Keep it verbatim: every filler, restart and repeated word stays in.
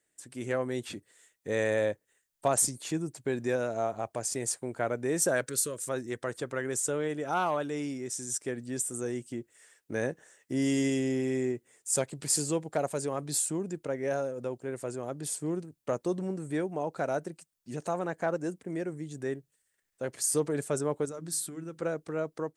que realmente é, faz sentido tu perder a, a paciência com um cara desse, aí a pessoa faz, ia partir pra agressão e ele, ah, olha aí, esses esquerdistas aí que, né, e só que precisou pro cara fazer um absurdo e pra guerra da Ucrânia fazer um absurdo, pra todo mundo ver o mau caráter que já tava na cara desde o primeiro vídeo dele, só que precisou pra ele fazer uma coisa absurda pra, pra, pra